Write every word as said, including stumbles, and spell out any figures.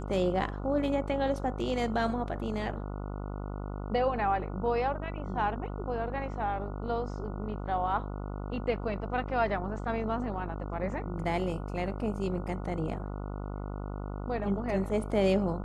te diga, Juli, ya tengo los patines, vamos a patinar. De una, vale. Voy a organizarme, voy a organizar los, mi trabajo y te cuento para que vayamos esta misma semana, ¿te parece? Dale, claro que sí, me encantaría. Bueno, mujer, Entonces te dejo.